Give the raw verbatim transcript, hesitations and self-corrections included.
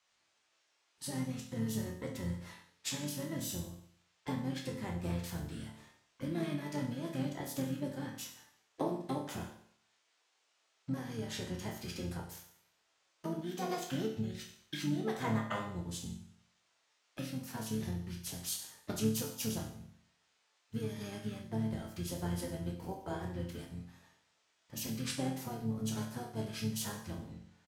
Sei nicht böse, bitte. Scheiß Will ist so. Er möchte kein Geld von dir. Immerhin hat er mehr Geld als der liebe Gott. Und Oprah. Maria schüttelt heftig den Kopf. Bonita, das geht nicht. Ich nehme keine Almosen. Ich umfasse ihren Bizeps und sie zuckt zusammen. Wir reagieren beide auf diese Weise, wenn wir grob behandelt werden. Das sind die Spätfolgen unserer körperlichen Misshandlungen.